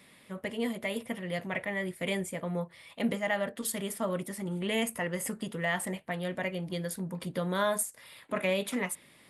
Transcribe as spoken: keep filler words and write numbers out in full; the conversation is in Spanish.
¿no? Pequeños detalles que en realidad marcan la diferencia, como empezar a ver tus series favoritas en inglés, tal vez subtituladas en español para que entiendas un poquito más, porque de hecho en las